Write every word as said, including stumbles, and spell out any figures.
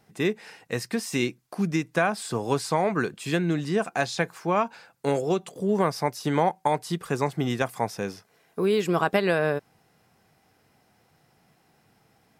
Est-ce que ces coups d'État se ressemblent? Tu viens de nous le dire, à chaque fois, on retrouve un sentiment anti-présence militaire française. Oui, je me rappelle... Euh...